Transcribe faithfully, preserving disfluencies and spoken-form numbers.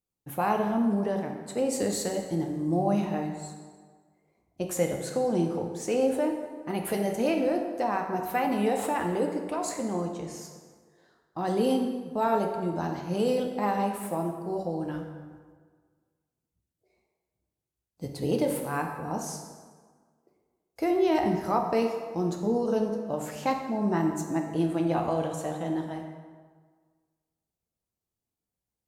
Een vader en moeder hebben twee zussen in een mooi huis. Ik zit op school in groep zeven en ik vind het heel leuk daar met fijne juffen en leuke klasgenootjes. Alleen baal ik nu wel heel erg van corona. De tweede vraag was: kun je een grappig, ontroerend of gek moment met een van jouw ouders herinneren?